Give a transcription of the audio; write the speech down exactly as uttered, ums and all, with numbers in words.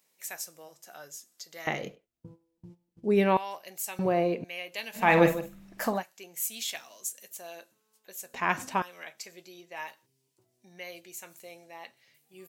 accessible to us today. We all, in some way, may identify with, with collecting seashells. It's a it's a pastime or activity that may be something that you've